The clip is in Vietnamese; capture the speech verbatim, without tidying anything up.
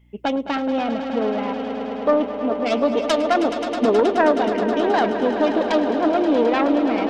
Bị tăng cân nha, mặc dù là tôi một ngày tôi chỉ ăn có một bữa thôi và thậm chí là nhiều khi tôi ăn cũng hông có nhiều đâu, nhưng mà